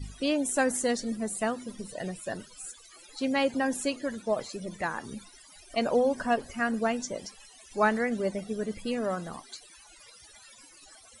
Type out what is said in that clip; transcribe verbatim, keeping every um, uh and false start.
Being so certain herself of his innocence, she made no secret of what she had done, and all Coketown waited, wondering whether he would appear or not.